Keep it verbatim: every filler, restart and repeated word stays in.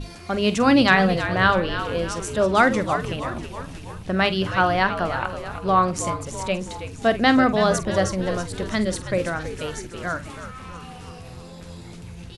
On the adjoining island of Maui is a still larger volcano, the mighty Haleakala, long since extinct, but memorable as possessing the most stupendous crater on the face of the Earth.